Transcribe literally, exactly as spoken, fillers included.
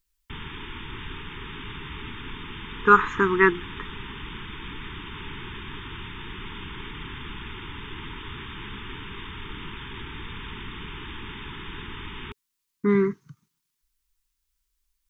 تحفة بجد. مم.